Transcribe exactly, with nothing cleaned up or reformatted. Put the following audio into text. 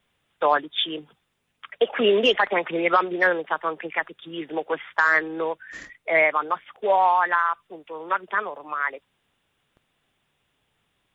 cattolici. E quindi infatti anche le mie bambine hanno iniziato anche il catechismo quest'anno, eh, vanno a scuola, appunto una vita normale.